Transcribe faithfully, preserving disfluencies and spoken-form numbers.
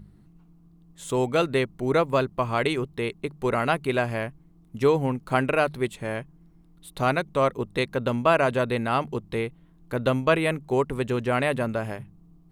ਸੋਗਲ ਦੇ ਪੂਰਬ ਵੱਲ ਪਹਾੜੀ ਉੱਤੇ ਇੱਕ ਪੁਰਾਣਾ ਕਿਲ੍ਹਾ ਹੈ, ਜੋ ਹੁਣ ਖੰਡਰਾਤ ਵਿੱਚ ਹੈ, ਸਥਾਨਕ ਤੌਰ ਉੱਤੇ ਕਦੰਬਾ ਰਾਜਾ ਦੇ ਨਾਮ ਉੱਤੇ ਕਦੰਬਰਯਨ ਕੋਟ ਵਜੋਂ ਜਾਣਿਆ ਜਾਂਦਾ ਹੈ।